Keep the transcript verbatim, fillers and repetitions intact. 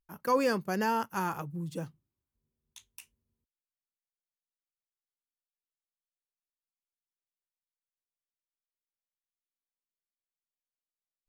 a ƙauyen Fana a Abuja.